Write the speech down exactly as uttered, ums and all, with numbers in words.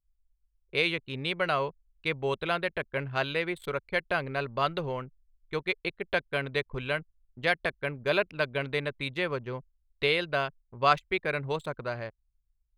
ਇਹ ਯਕੀਨੀ ਬਣਾਓ ਕਿ ਬੋਤਲਾਂ ਦੇ ਢੱਕਣ ਹਾਲੇ ਵੀ ਸੁਰੱਖਿਅਤ ਢੰਗ ਨਾਲ ਬੰਦ ਹੋਣ, ਕਿਉਂਕਿ ਇੱਕ ਢੱਕਣ ਦੇ ਖੁੱਲ੍ਹਣ ਜਾਂ ਢੱਕਣ ਗਲਤ ਲੱਗਣ ਦੇ ਨਤੀਜੇ ਵਜੋਂ ਤੇਲ ਦਾ ਵਾਸ਼ਪੀਕਰਨ ਹੋ ਸਕਦਾ ਹੈ।